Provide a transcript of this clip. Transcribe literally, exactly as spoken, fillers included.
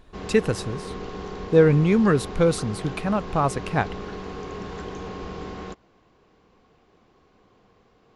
Antithesis. There are numerous persons who cannot pass a cat.